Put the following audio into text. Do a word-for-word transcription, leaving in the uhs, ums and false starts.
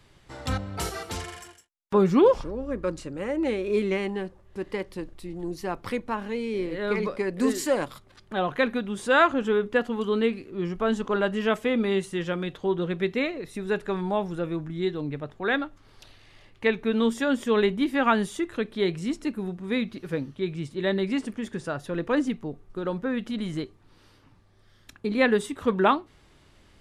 Bonjour. Bonjour et bonne semaine. Et Hélène, peut-être tu nous as préparé euh, quelques douceurs. Euh, alors, quelques douceurs. Je vais peut-être vous donner, je pense qu'on l'a déjà fait, mais c'est jamais trop de répéter. Si vous êtes comme moi, vous avez oublié, donc il n'y a pas de problème. Quelques notions sur les différents sucres qui existent et que vous pouvez utiliser. Enfin, qui existent. Il en existe plus que ça, sur les principaux, que l'on peut utiliser. Il y a le sucre blanc,